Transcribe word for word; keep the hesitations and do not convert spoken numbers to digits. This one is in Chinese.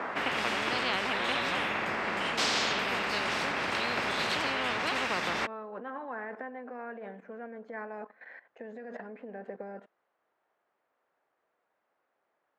呃，我然后我还在那个脸书上面加了，就是这个产品的这个。